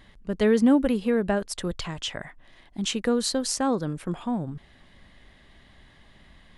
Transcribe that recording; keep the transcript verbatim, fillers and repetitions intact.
but there is nobody hereabouts to attach her, and she goes so seldom from home.